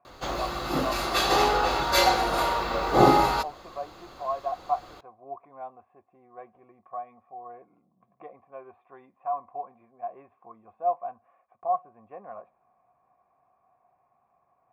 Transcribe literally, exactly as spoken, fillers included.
Cultivated by that practice of walking around the city regularly, praying for it, getting to know the streets? How important do you think that is for yourself and for pastors in general?